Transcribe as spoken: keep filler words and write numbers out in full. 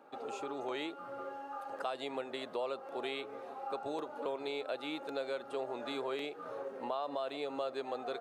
तो शुरू हुई काजी मंडी दौलतपुरी कपूर कलोनी अजीत नगर चों हुंदी हुई माँ मारी अम्मा दे मंदिर